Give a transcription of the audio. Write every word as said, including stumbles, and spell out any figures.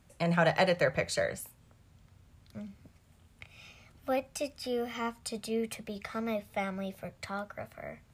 and how to edit their pictures. What did you have to do to become a family photographer?